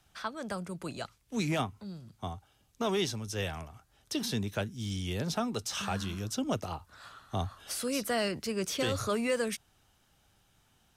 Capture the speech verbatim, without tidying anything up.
韩文当中不一样，不一样。嗯啊，那为什么这样了？这个是你看语言上的差距有这么大啊，所以在这个签合约的